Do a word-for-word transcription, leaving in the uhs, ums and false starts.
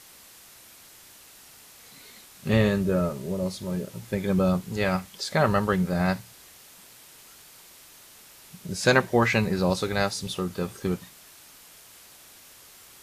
And uh, what else am I thinking about? Yeah, just kind of remembering that. The center portion is also going to have some sort of depth to it.